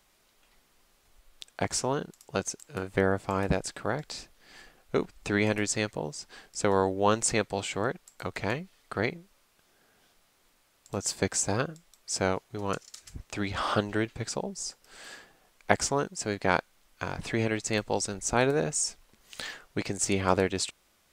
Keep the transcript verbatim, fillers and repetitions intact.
Excellent. Let's uh, verify that's correct. Oh, three hundred samples. So we're one sample short. Okay, great. Let's fix that. So we want three hundred pixels. Excellent. So we've got uh, three hundred samples inside of this. We can see how they're distributed.